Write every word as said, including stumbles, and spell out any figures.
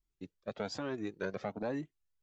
de atuação, né, de- da, da faculdade?